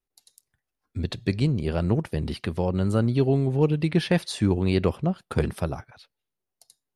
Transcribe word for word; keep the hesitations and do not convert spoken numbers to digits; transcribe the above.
Mit Beginn ihrer notwendig gewordenen Sanierung wurde die Geschäftsführung jedoch nach Köln verlagert.